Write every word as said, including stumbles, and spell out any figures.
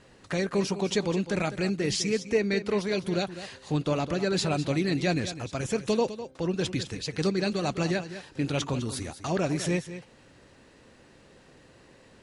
caer con su coche por un terraplén de siete metros de altura junto a la playa de San Antolín en Llanes. Al parecer todo por un despiste. Se quedó mirando a la playa mientras conducía. Ahora dice